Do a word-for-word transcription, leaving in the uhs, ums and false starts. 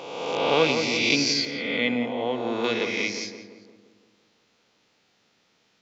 all years and all over the place.